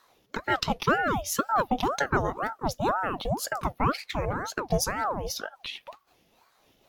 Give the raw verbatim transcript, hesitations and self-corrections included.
particularly significant development was the emergence of the first journals of design research.